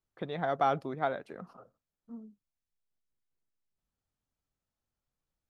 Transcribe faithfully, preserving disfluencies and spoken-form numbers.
肯定还要把它读下来，这样。嗯